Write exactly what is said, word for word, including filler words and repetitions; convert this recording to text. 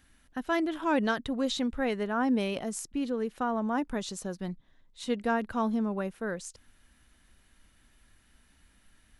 I find it hard not to wish and pray that I may as speedily follow my precious husband, should God call him away first.